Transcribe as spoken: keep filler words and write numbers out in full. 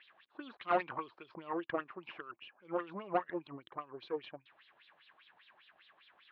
Please kindly hostess now return to research, and there is no more intimate conversation.